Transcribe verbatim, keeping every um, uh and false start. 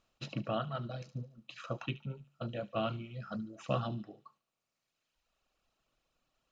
Die Bahnanlagen und die Fabriken an der Bahnlinie Hannover–Hamburg.